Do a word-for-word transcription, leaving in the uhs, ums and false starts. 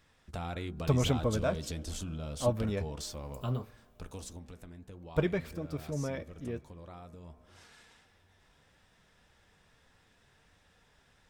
To môžem povedať? Alebo nie? Áno. Príbeh v tomto filme je